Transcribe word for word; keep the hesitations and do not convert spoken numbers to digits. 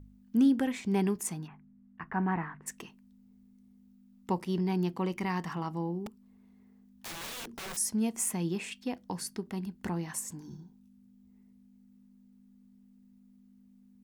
nýbrž nenuceně a kamarádsky. Pokývne několikrát hlavou, úsměv se ještě o stupeň projasní.